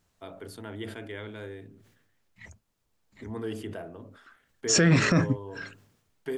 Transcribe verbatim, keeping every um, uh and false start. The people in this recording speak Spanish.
a persona vieja que habla de, del mundo digital, ¿no? Sí, Pero,